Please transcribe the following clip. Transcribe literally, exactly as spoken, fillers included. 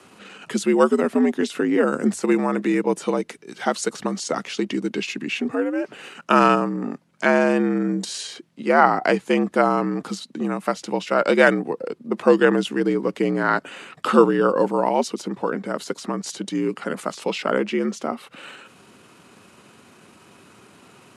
because we work with our filmmakers for a year. And so we want to be able to like have six months to actually do the distribution part of it. Um, and yeah, I think, um, cause you know, festival strat, again, the program is really looking at career overall. So it's important to have six months to do kind of festival strategy and stuff.